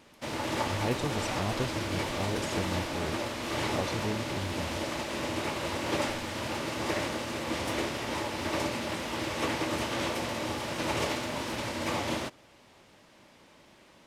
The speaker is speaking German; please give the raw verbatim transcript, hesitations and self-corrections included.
Die Haltung des Rates und meiner Frage ist sehr merkwürdig und außerdem ungerecht.